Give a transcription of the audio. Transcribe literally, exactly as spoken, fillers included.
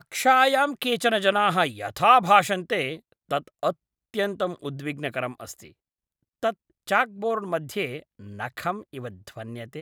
कक्षायां केचन जनाः यथा भाषन्ते तत् अत्यन्तं उद्विग्नकरम् अस्ति। तत् चाक्बोर्ड् मध्ये नखम् इव ध्वन्यते।